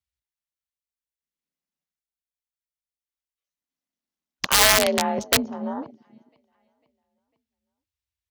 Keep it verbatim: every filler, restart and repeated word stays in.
Ah, de la despensa, ¿no?